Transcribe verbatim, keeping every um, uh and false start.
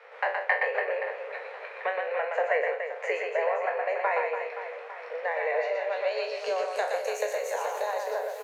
อันนี้มันมันมันใส่สี่แปลว่ามันไม่ไปไหนแล้วใช่ไหมมันไม่ย้อนกลับไปที่ใส่สามได้ใช่ไหม